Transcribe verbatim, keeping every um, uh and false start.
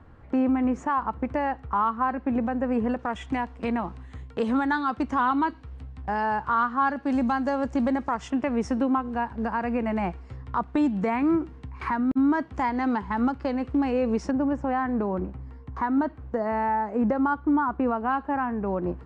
වීම නිසා අපිට ආහාර පිළිබඳව ඉහළ ප්‍රශ්නයක් එනවා. එහෙමනම් අපි තාමත් ආහාර පිළිබඳව තිබෙන ප්‍රශ්නට විසඳුමක් අරගෙන නැහැ. අපි දැන් හැම තැනම හැම කෙනෙක්ම ඒ විසඳුම සොයන්න ඕනේ. හැම ඉඩමක්ම අපි වගා කරන්න ඕනේ.